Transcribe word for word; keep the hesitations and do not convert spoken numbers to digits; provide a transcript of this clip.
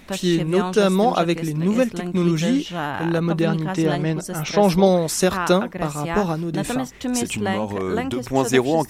Puis notamment avec les nouvelles technologies, la modernité amène un changement certain par rapport à nos défunts. C'est une mort deux point zéro en